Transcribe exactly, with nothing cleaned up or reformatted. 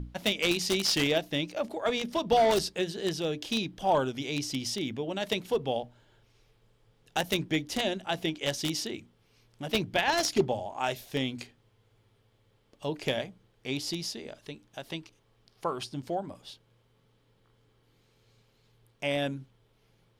I think A C C, I think, of course, I mean, football is, is, is a key part of the A C C, but when I think football, I think Big Ten, I think S E C. I think basketball, I think, okay, A C C, I think, I think first and foremost. And